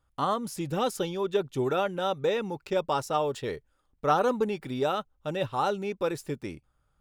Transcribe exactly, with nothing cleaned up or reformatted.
આમ સીધા સંયોજક જોડાણના બે મુખ્ય પાસાઓ છે પ્રારંભની ક્રિયા અને હાલની પરિસ્થિતિ.